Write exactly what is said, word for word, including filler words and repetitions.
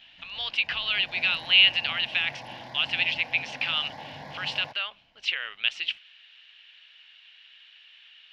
Multicolored, we got lands and artifacts. Lots of interesting things to come. First up, though, let's hear a message.